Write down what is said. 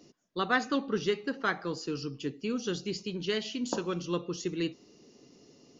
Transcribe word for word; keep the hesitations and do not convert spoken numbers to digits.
L'abast del projecte fa que els seus objectius es distingeixin segons la possibilitat